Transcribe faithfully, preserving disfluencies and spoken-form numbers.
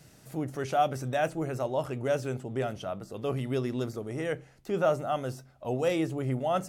food for Shabbos, and that's where his halachic residence will be on Shabbos, although he really lives over here. two thousand amas away is where he wants